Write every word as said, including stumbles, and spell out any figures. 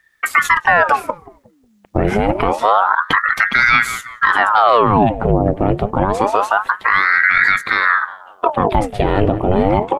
Como de pronto conoces eso. Fantaseando con él.